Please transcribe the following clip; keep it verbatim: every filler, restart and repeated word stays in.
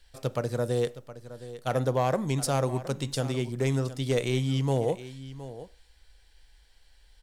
கடந்த வாரம் மின்சார உற்பத்தி சந்தையை இடைநிறுத்திய ஏஇமோ